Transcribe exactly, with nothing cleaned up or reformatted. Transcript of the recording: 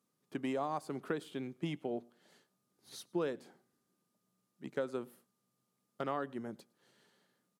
to be awesome Christian people split because of an argument.